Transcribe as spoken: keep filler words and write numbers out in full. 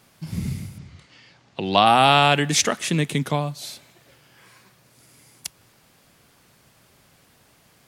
A lot of destruction it can cause.